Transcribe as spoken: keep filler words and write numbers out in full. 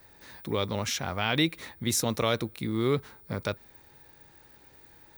tulajdonossá válik, viszont rajtuk kívül, tehát